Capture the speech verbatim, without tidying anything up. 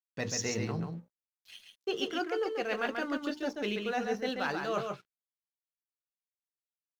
per se, ¿no? Sí, y creo que lo que remarca mucho estas películas es el valor.